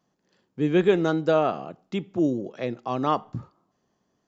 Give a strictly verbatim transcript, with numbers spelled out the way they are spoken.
Vivekananda Tipu and Arnab